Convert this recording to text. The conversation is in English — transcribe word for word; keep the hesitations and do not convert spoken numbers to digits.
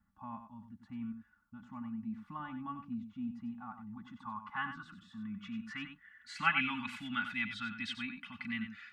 part of the team that's running the Flying Monkeys G T out in Wichita, Kansas, which is a new G T. Slightly longer format for the episode this week, clocking in